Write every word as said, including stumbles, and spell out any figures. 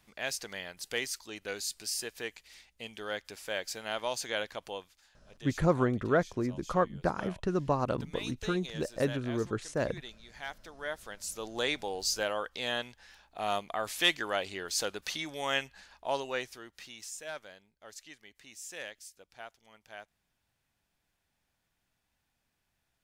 estimands, basically those specific indirect effects. And I've also got a couple of recovering directly, the carp dived well. to the bottom, the but returning to the is, edge is of the river said, you have to reference the labels that are in um, our figure right here. So the P one all the way through P seven, or excuse me, P six, the path one, path